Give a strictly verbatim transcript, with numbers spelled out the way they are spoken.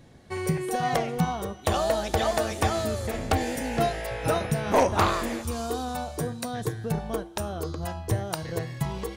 Salah pada sendiri karena tak punya emas bermata hantaran cinta.